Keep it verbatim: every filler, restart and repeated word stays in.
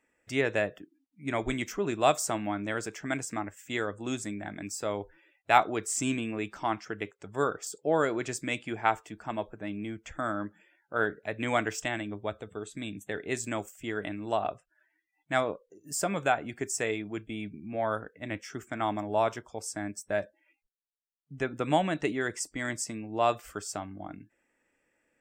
idea that, you know, when you truly love someone, there is a tremendous amount of fear of losing them. And so that would seemingly contradict the verse, or it would just make you have to come up with a new term or a new understanding of what the verse means. There is no fear in love. Now, some of that you could say would be more in a true phenomenological sense, that the the moment that you're experiencing love for someone,